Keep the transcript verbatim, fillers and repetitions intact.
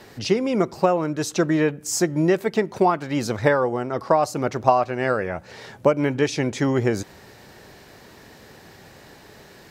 Jamie McClellan distributed significant quantities of heroin across the metropolitan area, but in addition to his